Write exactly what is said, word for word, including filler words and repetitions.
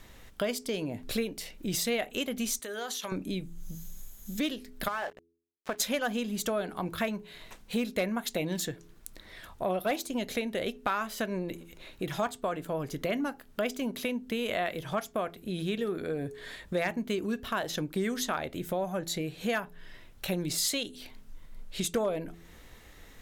Ristinge Klint især et af de steder, som i vild grad fortæller hele historien omkring hele Danmarks dannelse. Og Ristinge Klint er ikke bare sådan et hotspot i forhold til Danmark. Ristinge Klint, det er et hotspot i hele øh, verden. Det er udpeget som geosite i forhold til, her kan vi se historien